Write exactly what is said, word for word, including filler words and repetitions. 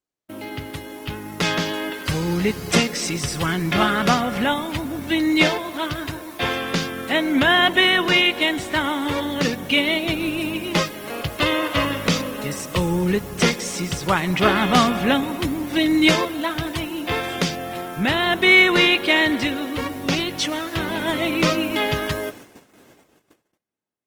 All it takes is one drop of love in your heart, and maybe we can start again. Yes, all it takes is one drop of love in your life. Maybe we can do it right.